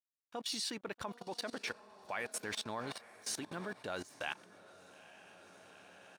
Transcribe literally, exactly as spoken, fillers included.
Helps you sleep at a comfortable temperature, quiets their snores. Sleep Number does that.